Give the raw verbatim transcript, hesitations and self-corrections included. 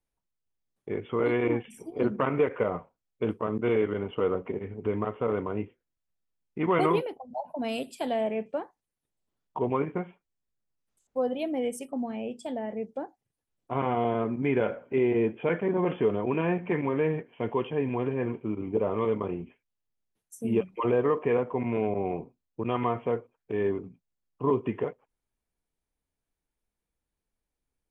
Eso es el Sí. pan de acá, el pan de Venezuela, que es de masa de maíz. Y ¿Podría bueno, me contar cómo es hecha la arepa? ¿cómo dices? ¿Podría me decir cómo es hecha la arepa? Ah, mira, eh, ¿sabes que hay dos versiones? Una es que mueles, sancochas y mueles el, el grano de maíz. Y al Sí, molerlo queda como una masa eh, rústica.